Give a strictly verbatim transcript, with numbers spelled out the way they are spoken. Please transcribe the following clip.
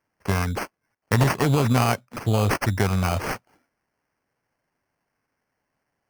and it just it was not close to good enough.